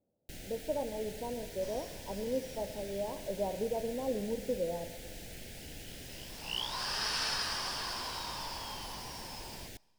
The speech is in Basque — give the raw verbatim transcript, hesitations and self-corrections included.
Beste bat nahi izanez gero, administratzailea edo arduraduna limurtu behar.